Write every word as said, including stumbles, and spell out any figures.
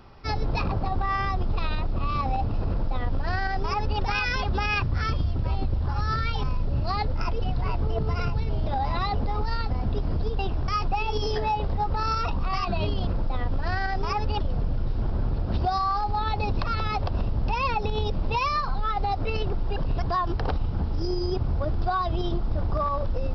Was driving to go in